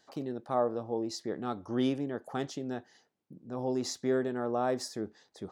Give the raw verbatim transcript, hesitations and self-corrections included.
walking in the power of the Holy Spirit, not grieving or quenching the, the Holy Spirit in our lives through, through